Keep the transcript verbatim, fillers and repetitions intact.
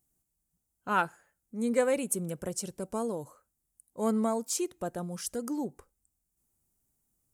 Ах, не говорите мне про чертополох. Он молчит, потому что глуп.